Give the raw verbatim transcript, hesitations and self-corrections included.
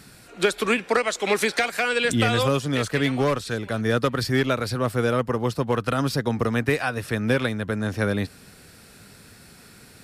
destruir pruebas como el fiscal general del Estado. Y en Estados Unidos, Kevin Warsh, el candidato a presidir la Reserva Federal propuesto por Trump, se compromete a defender la independencia del instituto.